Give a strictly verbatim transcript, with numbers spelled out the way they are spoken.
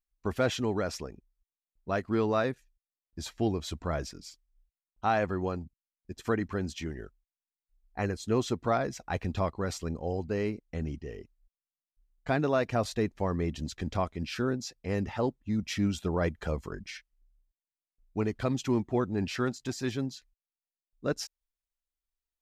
Professional wrestling, like real life, is full of surprises. Hi, everyone. It's Freddie Prinze Junior And it's no surprise I can talk wrestling all day, any day. Kind of like how State Farm agents can talk insurance and help you choose the right coverage. When it comes to important insurance decisions, let's